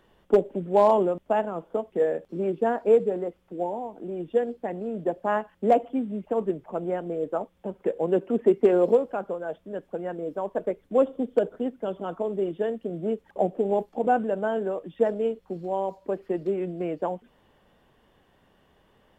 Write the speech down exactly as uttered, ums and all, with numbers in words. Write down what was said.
pour pouvoir là, faire en sorte que les gens aient de l'espoir, les jeunes familles, de faire l'acquisition d'une première maison, parce qu'on a tous été heureux quand on a acheté notre première maison. Ça fait que moi, je trouve ça triste quand je rencontre des jeunes qui me disent on ne pourra probablement là, jamais pouvoir posséder une maison.